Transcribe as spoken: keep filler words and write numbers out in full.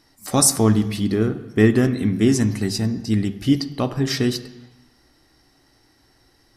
Phospholipide bilden im Wesentlichen die Lipid-Doppelschicht